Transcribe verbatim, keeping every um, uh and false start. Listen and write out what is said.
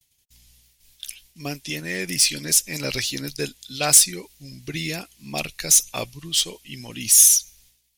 Mantiene ediciones en las regiones del Lacio, Umbría, Marcas, Abruzzo y Molise.